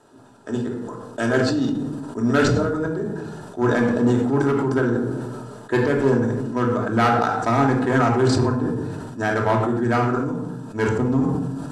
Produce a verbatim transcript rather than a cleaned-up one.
എനിക്ക് എനർജി ഉന്മേഷം നൽകുന്നുണ്ട്. എനിക്ക് കൂടുതൽ കൂടുതൽ കിട്ടട്ടെ എന്ന് ഇങ്ങോട്ട് എല്ലാ താഴെ കേണ അപേക്ഷിച്ചുകൊണ്ട് ഞാൻ വാക്ക് വിരാമിടുന്നു, നിർത്തുന്നു.